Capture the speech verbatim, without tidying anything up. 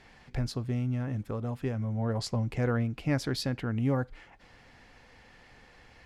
Pennsylvania, and Philadelphia, and Memorial Sloan Kettering Cancer Center in New York.